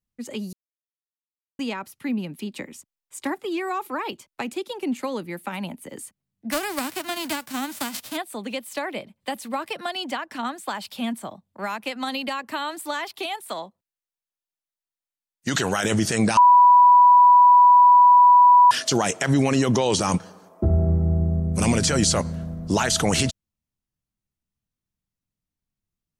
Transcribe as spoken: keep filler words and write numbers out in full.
a year the app's premium features. Start the year off right by taking control of your finances. Go to rocketmoney.com slash cancel to get started. That's rocketmoney.com slash cancel. rocketmoney.com slash cancel. You can write everything down. To write every one of your goals down. But I'm going to tell you something. Life's going to hit